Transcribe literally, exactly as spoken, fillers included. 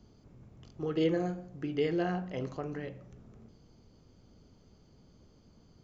Modena Birdella and Conrad